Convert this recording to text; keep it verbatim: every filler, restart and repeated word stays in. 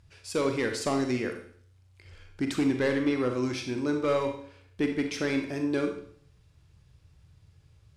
So here, Song of the Year. Between the Bear to Me, Revolution in Limbo, Big Big Train, End Note,